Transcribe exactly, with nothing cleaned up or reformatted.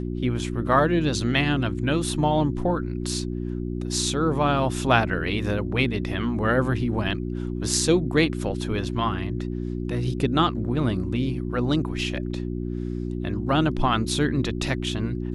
He was regarded as a man of no small importance. The servile flattery that awaited him wherever he went was so grateful to his mind that he could not willingly relinquish it, and run upon certain detection